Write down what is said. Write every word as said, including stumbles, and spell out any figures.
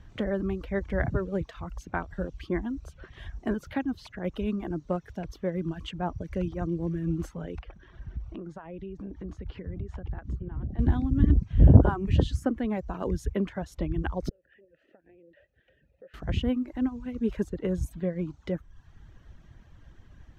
the main character ever really talks about her appearance, and it's kind of striking in a book that's very much about like a young woman's like anxieties and insecurities, that that's not an element, um, which is just something I thought was interesting and also kind of find refreshing in a way, because it is very different